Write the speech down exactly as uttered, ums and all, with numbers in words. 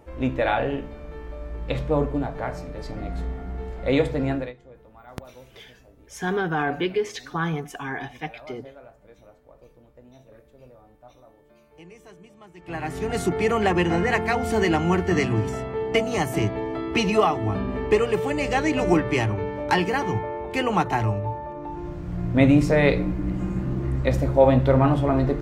literal, es peor que una cárcel ese anexo. Ellos tenían derecho de tomar agua dos veces al día. Some of our biggest clients are affected. En esas mismas declaraciones supieron la verdadera causa de la muerte de Luis. Tenía sed, pidió agua, pero le fue negada y lo golpearon, al grado que lo mataron. Me dice este joven, tu hermano solamente